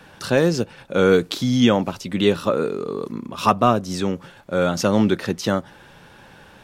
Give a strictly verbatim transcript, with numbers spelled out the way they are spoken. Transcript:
treize, euh, qui en particulier euh, rabat, disons, euh, un certain nombre de chrétiens